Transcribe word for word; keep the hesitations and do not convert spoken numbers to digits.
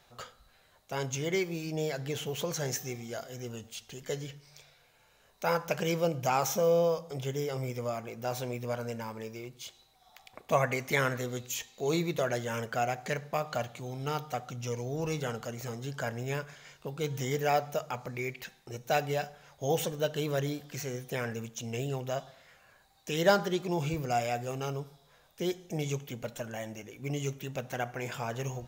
ਤਾਂ ਜਿਹੜੇ ਵੀ ਨੇ ਅੱਗੇ ਸੋਸ਼ਲ ਸਾਇੰਸ ਦੇ ਵੀ ਆ ਇਹਦੇ ਵਿੱਚ, ਠੀਕ ਹੈ ਜੀ। ਤਾਂ ਤਕਰੀਬਨ ਦਸ ਜਿਹੜੇ ਉਮੀਦਵਾਰ ਨੇ, ਦਸ ਉਮੀਦਵਾਰਾਂ ਦੇ ਨਾਮ ਨੇ ਇਹਦੇ ਵਿੱਚ। ਤੁਹਾਡੇ ਧਿਆਨ ਦੇ ਵਿੱਚ ਕੋਈ ਵੀ ਤੁਹਾਡਾ ਜਾਣਕਾਰ ਆ, ਕਿਰਪਾ ਕਰਕੇ ਉਹਨਾਂ ਤੱਕ ਜ਼ਰੂਰ ਇਹ ਜਾਣਕਾਰੀ ਸਾਂਝੀ ਕਰਨੀ ਆ, ਕਿਉਂਕਿ ਦੇਰ ਰਾਤ ਅਪਡੇਟ ਦਿੱਤਾ ਗਿਆ, ਹੋ ਸਕਦਾ ਕਈ ਵਾਰੀ ਕਿਸੇ ਦੇ ਧਿਆਨ ਦੇ ਵਿੱਚ ਨਹੀਂ ਆਉਂਦਾ। ਤੇਰ੍ਹਾਂ ਤਰੀਕ ਨੂੰ ਹੀ ਬੁਲਾਇਆ ਗਿਆ ਉਹਨਾਂ ਨੂੰ, ਅਤੇ ਨਿਯੁਕਤੀ ਪੱਤਰ ਲੈਣ ਦੇ ਲਈ ਵੀ ਨਿਯੁਕਤੀ ਪੱਤਰ ਆਪਣੇ ਹਾਜ਼ਰ ਹੋ